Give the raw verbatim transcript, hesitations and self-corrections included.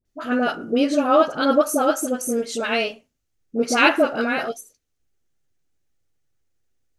انا بيجري عوض، انا باصه بس بس مش معاه، مش عارفه ابقى معاه اصلا.